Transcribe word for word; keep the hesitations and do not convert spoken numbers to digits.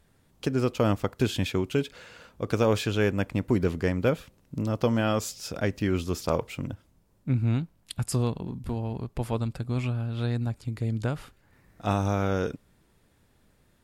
Kiedy zacząłem faktycznie się uczyć, okazało się, że jednak nie pójdę w game dev, natomiast I T już zostało przy mnie. Mhm. A co było powodem tego, że, że jednak nie game dev? A